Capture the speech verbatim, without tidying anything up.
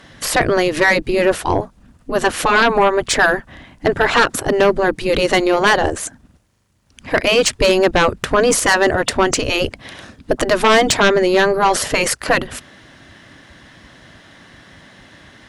certainly very beautiful, with a far more mature and perhaps a nobler beauty than Yoletta's. Her age being about twenty-seven or twenty-eight, but the divine charm in the young girl's face could,